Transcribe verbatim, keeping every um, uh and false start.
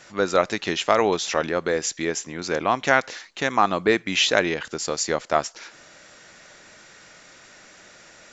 وزارت کشور استرالیا به اس بی اس نیوز اعلام کرد که منابع بیشتری اختصاص یافته است